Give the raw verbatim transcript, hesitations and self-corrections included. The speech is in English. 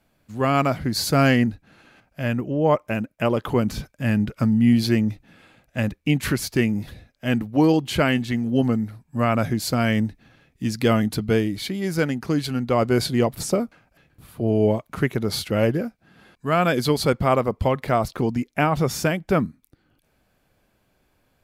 Rana Hussain, and what an eloquent and amusing and interesting and world-changing woman Rana Hussain is going to be. She is an Inclusion and Diversity Officer for Cricket Australia. Rana is also part of a podcast called The Outer Sanctum.